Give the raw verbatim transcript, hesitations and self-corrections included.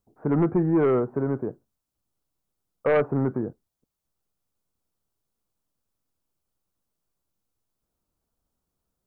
C'est le mieux payé, euh, c'est le mieux payé. Ah ouais, c'est le mieux payé.